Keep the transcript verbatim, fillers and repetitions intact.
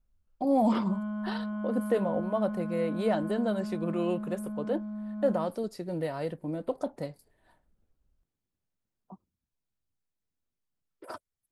어, 어, 그때 막 엄마가 되게 이해 안 된다는 식으로 그랬었거든? 근데 나도 지금 내 아이를 보면 똑같아.